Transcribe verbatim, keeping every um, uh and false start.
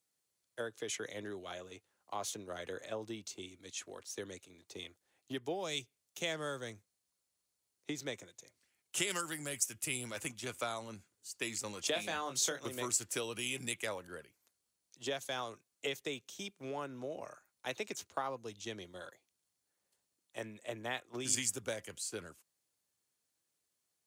Eric Fisher, Andrew Wiley, Austin Ryder, L D T, Mitch Schwartz. They're making the team. Your boy, Cam Irving, he's making the team. Cam Irving makes the team. I think Jeff Allen stays on the Jeff team. Jeff Allen certainly makes versatility, and Nick Allegretti. Jeff Allen, if they keep one more, I think it's probably Jimmy Murray. And and that leaves... Because he's the backup center.